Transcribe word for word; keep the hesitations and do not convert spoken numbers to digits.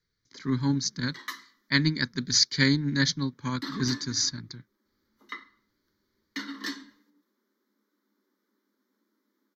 through Homestead, ending at the Biscayne National Park Visitors Center.